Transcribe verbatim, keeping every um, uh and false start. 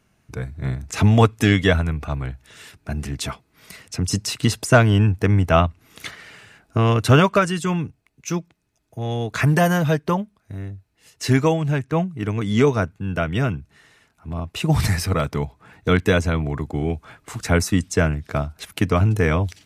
네, 예. 잠 못 들게 하는 밤을 만들죠. 참 지치기 십상인 때입니다. 어, 저녁까지 좀 쭉 어, 간단한 활동, 예. 즐거운 활동 이런 거 이어간다면 아마 피곤해서라도 열대야 잘 모르고 푹 잘 수 있지 않을까 싶기도 한데요.